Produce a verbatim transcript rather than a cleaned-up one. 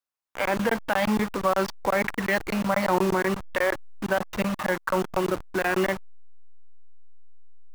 At the time it was quite clear in my own mind that the thing had come from the planet